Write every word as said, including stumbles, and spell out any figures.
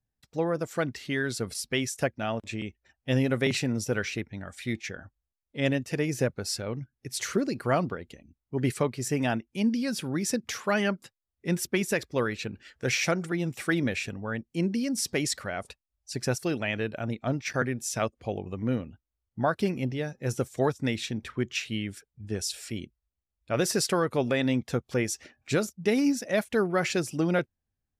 explore the frontiers of space technology and the innovations that are shaping our future. And in today's episode, it's truly groundbreaking. We'll be focusing on India's recent triumph in space exploration, the Chandrayaan three mission, where an Indian spacecraft successfully landed on the uncharted south pole of the moon, marking India as the fourth nation to achieve this feat. Now, this historical landing took place just days after Russia's Luna